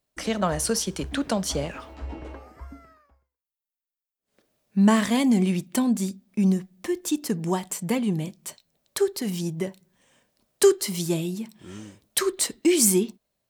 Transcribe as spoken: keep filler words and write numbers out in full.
Écrire dans la société tout entière. Ma reine lui tendit une petite boîte d'allumettes, toute vide, toute vieille, mmh. toute usée,